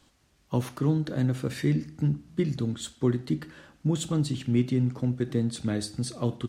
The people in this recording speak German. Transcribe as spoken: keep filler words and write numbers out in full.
Aufgrund einer verfehlten Bildungspolitik muss man sich Medienkompetenz meistens autodidaktisch